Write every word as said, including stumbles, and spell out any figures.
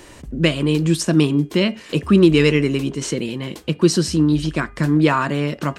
bene, giustamente, e quindi di avere delle vite serene, e questo significa cambiare proprio